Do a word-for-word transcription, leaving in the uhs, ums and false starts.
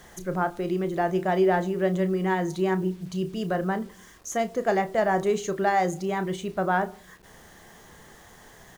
इस प्रभात फेरी में जिलाधिकारी राजीव रंजन मीणा, एसडीएम डीपी बर्मन, संयुक्त कलेक्टर राजेश शुक्ला, एसडीएम ऋषि पवार,